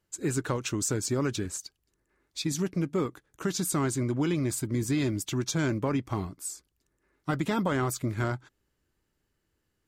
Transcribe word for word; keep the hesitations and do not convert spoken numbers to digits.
is a cultural sociologist. She's written a book criticising the willingness of museums to return body parts. I began by asking her,